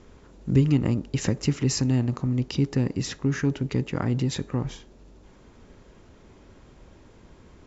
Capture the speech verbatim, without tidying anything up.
Being an effective listener and communicator is crucial to get your ideas across.